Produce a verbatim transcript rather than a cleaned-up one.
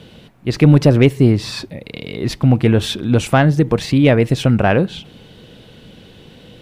Y es que muchas veces es como que los, los fans de por sí a veces son raros.